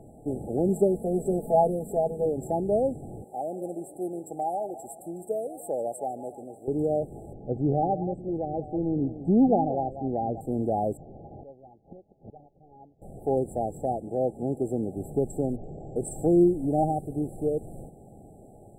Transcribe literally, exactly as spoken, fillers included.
Wednesday, Thursday, Friday, Saturday, and Sunday. I am going to be streaming tomorrow, which is Tuesday, so that's why I'm making this video. If you have missed me live streaming, you do want to watch me live stream, guys, over on kick.com forward slash fat and broke. Link is in the description. It's free. You don't have to do shit.